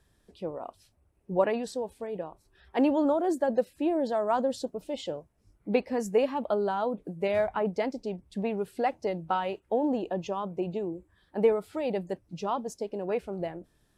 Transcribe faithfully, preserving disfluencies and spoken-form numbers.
insecure of? What are you so afraid of? And you will notice that the fears are rather superficial because they have allowed their identity to be reflected by only a job they do. And they're afraid if the job is taken away from them,